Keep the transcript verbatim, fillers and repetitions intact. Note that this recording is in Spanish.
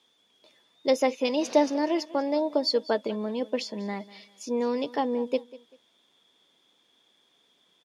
Los accionistas no responden con su patrimonio personal, sino únicamente